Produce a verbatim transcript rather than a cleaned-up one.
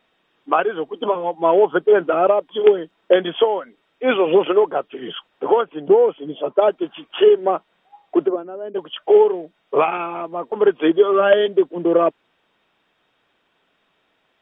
mari zvokuti maovhetens arapiwe and so on, izvozvo zvinogadziriswa because ndo zvinhu zvataa tichichema kuti vana vaende kuchikoro, vakomberedzi vedu vaende kundorapa.